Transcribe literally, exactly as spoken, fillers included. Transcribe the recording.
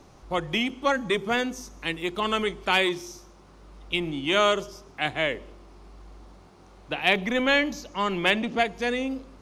for deeper defense and economic ties in years ahead. The agreements on manufacturing